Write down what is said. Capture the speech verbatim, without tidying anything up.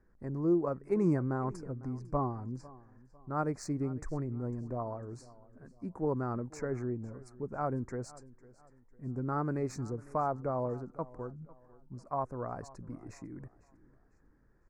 in lieu of any amount of these bonds not exceeding twenty million dollars, an equal amount of Treasury notes without interest in denominations of five dollars and upward was authorized to be issued.